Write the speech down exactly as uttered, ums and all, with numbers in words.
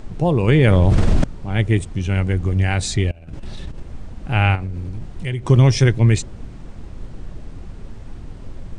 Un po' lo ero, non è che bisogna vergognarsi a, a, a riconoscere come